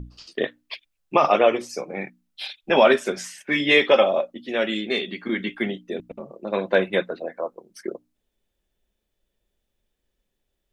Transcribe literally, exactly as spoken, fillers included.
で、まあ、あるあるっすよね。でもあれですよ、水泳からいきなりね、陸、陸にっていうのは、なかなか大変やったんじゃないかなと思うんですけど。